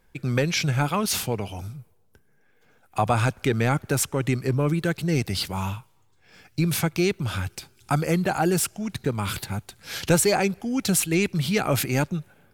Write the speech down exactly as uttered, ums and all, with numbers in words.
Menschen Herausforderungen. Aber er hat gemerkt, dass Gott ihm immer wieder gnädig war, ihm vergeben hat, am Ende alles gut gemacht hat, dass er ein gutes Leben hier auf Erden